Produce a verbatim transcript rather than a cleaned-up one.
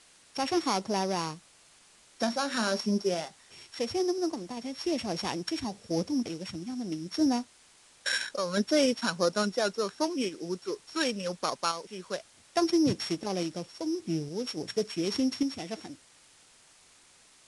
早上好 Clara。 早上好欣姐。首先能不能给我们大家介绍一下你这场活动有个什么样的名字呢？我们这一场活动叫做风雨无阻最牛宝宝聚会。刚才你提到了一个风雨无阻，这个决心听起来是很